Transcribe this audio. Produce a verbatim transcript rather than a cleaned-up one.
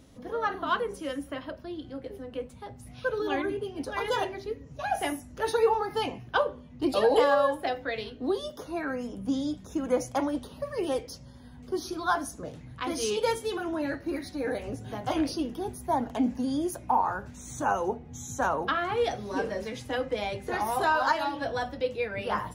put a lot of thought into it, and so hopefully you'll get some good tips. Put a little learn, reading into it. Oh, yeah. Or two. Yes. So, I'll show you one more thing. Oh, did you oh, know? So pretty. We carry the cutest, and we carry it because she loves me. Because she doesn't even wear pierced earrings. That's and right. she gets them. And these are so, so I love cute. Those. They're so big. So They're all, so, all y'all that love the big earrings. Yes.